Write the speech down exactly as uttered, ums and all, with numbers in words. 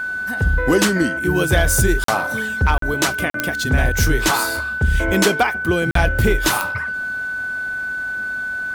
Where you mean? It was at six. Out with my camp catching mad tricks. In the back blowing mad piff.